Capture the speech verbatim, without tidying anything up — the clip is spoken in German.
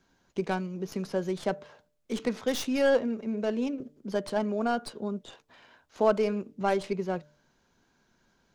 gegangen, beziehungsweise ich habe, ich bin frisch hier in, in Berlin seit einem Monat und vor dem war ich, wie gesagt,